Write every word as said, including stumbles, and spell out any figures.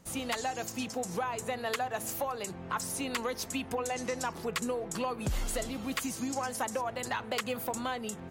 Seen a lot of people rise and a lot has fallen. I've seen rich people ending up with no glory. Celebrities we once adored end up begging for money.